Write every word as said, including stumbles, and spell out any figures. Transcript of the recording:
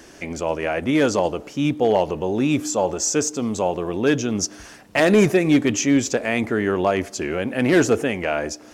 things, all the ideas, all the people, all the beliefs, all the systems, all the religions, anything you could choose to anchor your life to. And, and here's the thing, guys.